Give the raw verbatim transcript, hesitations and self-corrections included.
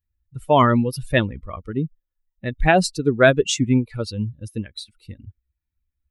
The farm was a family property, and passed to the rabbit-shooting cousin as the next of kin.